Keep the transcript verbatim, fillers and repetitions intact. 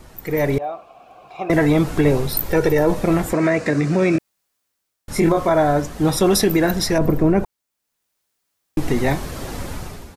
crearía, generaría empleos. Trataría de buscar una forma de que el mismo dinero sirva para no solo servir a la sociedad, porque una cosa ya